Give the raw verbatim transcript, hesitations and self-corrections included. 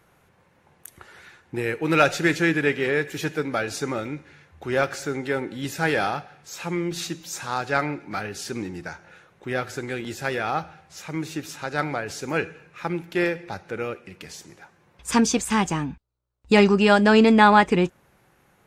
네, 오늘 아침에 저희들에게 주셨던 말씀은 구약성경 이사야 삼십사 장 말씀입니다. 구약성경 이사야 삼십사 장 말씀을 함께 받들어 읽겠습니다. 삼십사 장. 열국이여 너희는 나와 들을